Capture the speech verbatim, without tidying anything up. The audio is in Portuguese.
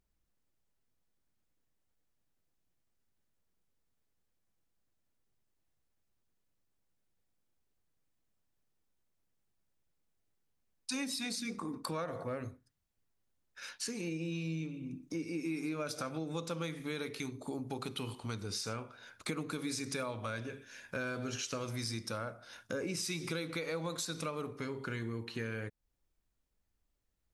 Sim, sim, sim, cl- claro, claro. Sim, e, e, e- e lá está. Vou, vou também ver aqui um, um pouco a tua recomendação, porque eu nunca visitei a Alemanha, ah, mas gostava de visitar. Ah, e sim, creio que é o Banco Central Europeu, creio eu que é.